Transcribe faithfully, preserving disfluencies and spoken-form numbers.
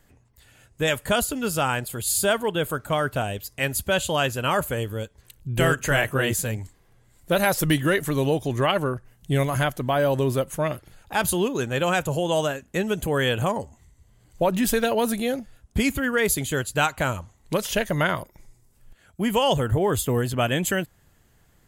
They have custom designs for several different car types and specialize in our favorite, dirt, dirt track, track racing. racing. That has to be great for the local driver. You don't have to buy all those up front. Absolutely, and they don't have to hold all that inventory at home. What did you say that was again? P three racing shirts dot com. Let's check them out. We've all heard horror stories about insurance.